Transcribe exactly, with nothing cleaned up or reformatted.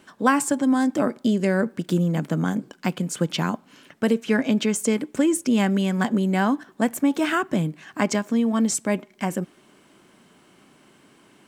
last of the month or either beginning of the month. I can switch out. But if you're interested, please D M me and let me know. Let's make it happen. I definitely want to spread as a